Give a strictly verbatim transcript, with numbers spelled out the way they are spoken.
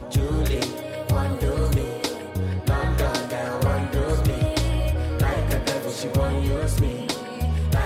Julie, want do me. London girl, want do me. Like a devil, she won't use me.